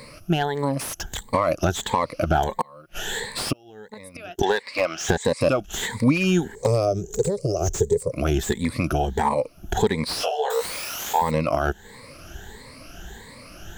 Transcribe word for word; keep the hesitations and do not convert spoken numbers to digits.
mailing list. All right, let's talk about our solar let's and lithium system. So we, um, there's lots of different ways that you can go about putting solar on an R